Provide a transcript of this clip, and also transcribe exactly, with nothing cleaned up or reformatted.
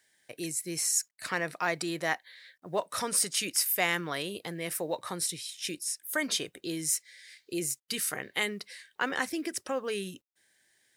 is this kind of idea that what constitutes family and therefore what constitutes friendship is is different. And I mean, I think it's probably